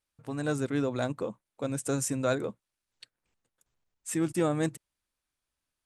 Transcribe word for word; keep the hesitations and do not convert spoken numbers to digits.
ponerlas de ruido blanco cuando estás haciendo algo. Sí, últimamente